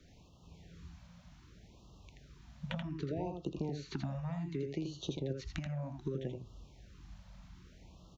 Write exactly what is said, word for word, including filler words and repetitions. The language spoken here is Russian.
Дом два, пятнадцатого мая две тысячи двадцать первого года.